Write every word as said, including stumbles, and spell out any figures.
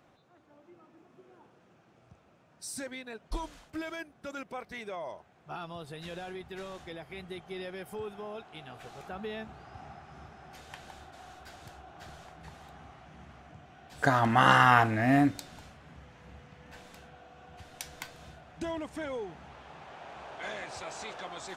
Se viene el complemento del partido. Vamos, señor árbitro, que la gente quiere ver fútbol y nosotros también. Come on, man. Es así como se